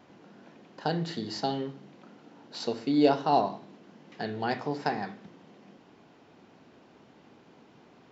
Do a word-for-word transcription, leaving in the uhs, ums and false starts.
Tan Che Sang Sophia Hull and Michael Fam